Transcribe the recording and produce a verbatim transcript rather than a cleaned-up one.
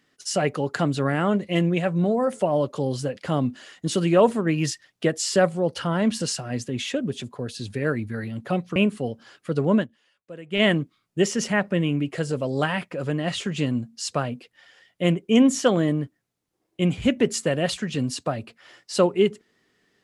cycle comes around and we have more follicles that come. And so the ovaries get several times the size they should, which of course is very, very uncomfortable, painful for the woman. But again, this is happening because of a lack of an estrogen spike, and insulin inhibits that estrogen spike. So it,